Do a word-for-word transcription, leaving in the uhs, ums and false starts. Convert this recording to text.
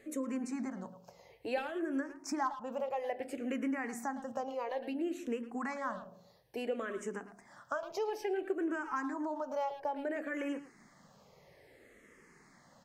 ചോദ്യം ചെയ്തിരുന്നു. ഇയാളിൽ നിന്ന് ചില വിവരങ്ങൾ ലഭിച്ചിട്ടുണ്ട്. ഇതിന്റെ അടിസ്ഥാനത്തിൽ തന്നെയാണ് ബിനീഷിനെ കുടയാൻ തീരുമാനിച്ചത്. അഞ്ചു വർഷങ്ങൾക്ക് മുൻപ് അനു മുഹമ്മദിന് കമ്മനഹള്ളിയിൽ